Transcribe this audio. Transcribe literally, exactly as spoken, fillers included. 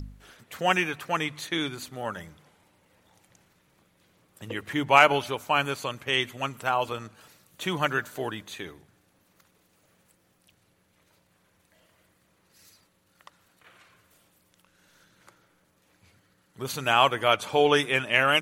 twenty to twenty-two this morning. In your pew Bibles, you'll find this on page one thousand two hundred forty-two. Listen now to God's holy, inerrant,